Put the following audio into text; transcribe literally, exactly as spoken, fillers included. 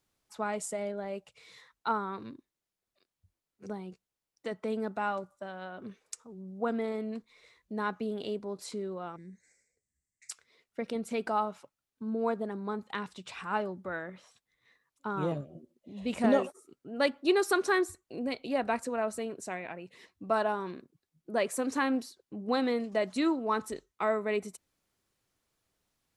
That's why I say like, um, like the thing about the women not being able to um freaking take off more than a month after childbirth. Um, yeah. Because no. like, you know, sometimes, yeah, back to what I was saying. Sorry, Adi. But um, like sometimes women that do want to are ready to